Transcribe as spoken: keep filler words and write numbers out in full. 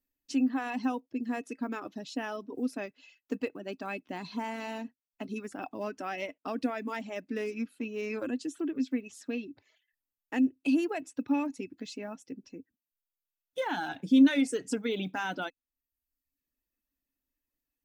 her, helping her to come out of her shell, but also the bit where they dyed their hair and he was like, oh, I'll dye it, I'll dye my hair blue for you. And I just thought it was really sweet. And he went to the party because she asked him to. Yeah, he knows it's a really bad idea.